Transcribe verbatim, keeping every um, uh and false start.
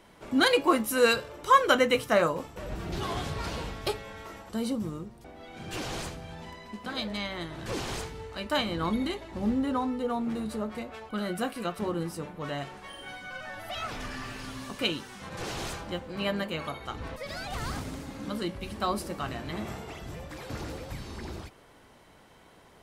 何こいつ、パンダ出てきたよ。え、大丈夫？痛いね。あ、痛いね。なんでなんでなんでなんでうちだけ？これね、ザキが通るんですよ、ここで。オッケー。や、やんなきゃよかった。まず一匹倒してからやね。